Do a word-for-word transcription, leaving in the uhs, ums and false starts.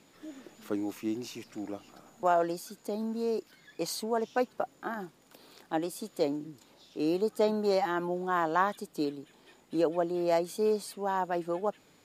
Faingofia ni si tula. Wa le si taimie e sua le paipa. Ah. Ale si taimie. E le taimie a munga la te tele. Ia wale ai se sua vai wa